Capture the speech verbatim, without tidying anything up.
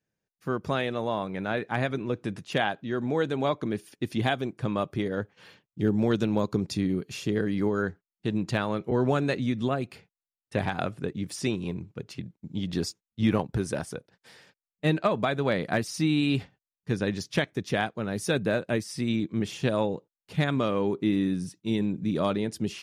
for playing along. And I, I haven't looked at the chat. You're more than welcome. If, if you haven't come up here, you're more than welcome to share your hidden talent or one that you'd like to have that you've seen, but you, you just, you don't possess it. And oh, by the way, I see, because I just checked the chat when I said that, I see Michelle Camo is in the audience. Mich-